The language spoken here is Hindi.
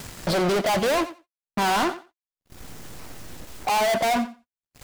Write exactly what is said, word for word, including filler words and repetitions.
जल्दी बता दिया। हाँ और बताओ